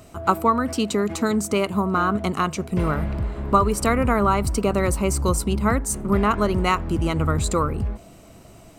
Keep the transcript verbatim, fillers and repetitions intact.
a former teacher turned stay-at-home mom and entrepreneur. While we started our lives together as high school sweethearts, we're not letting that be the end of our story.